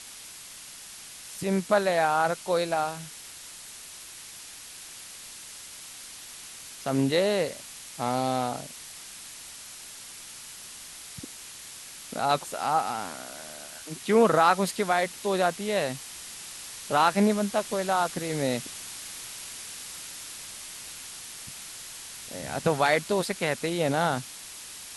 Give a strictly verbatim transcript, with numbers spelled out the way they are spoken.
Simple है यार, कोयला। समझे? हाँ। राख आ, आ, क्यों राख उसकी वाइट तो हो जाती है? राख नहीं बनता कोयला आखिरी में? या तो वाइट तो उसे कहते ही है ना।